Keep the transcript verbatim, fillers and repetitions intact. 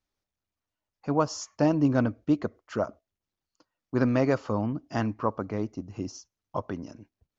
He was standing on a pickup truck with a megaphone and propagated his opinion.